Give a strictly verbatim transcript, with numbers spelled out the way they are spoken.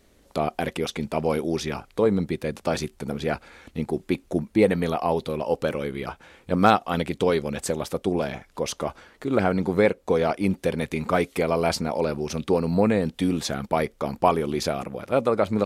R-kioskin tavoin uusia toimenpiteitä tai sitten tämmöisiä niin kuin pikku pienemmillä autoilla operoivia. Ja mä ainakin toivon, että sellaista tulee, koska kyllähän niin kuin verkko ja internetin kaikkialla läsnä olevuus on tuonut moneen tylsään paikkaan paljon lisäarvoa. Ajatelkaa,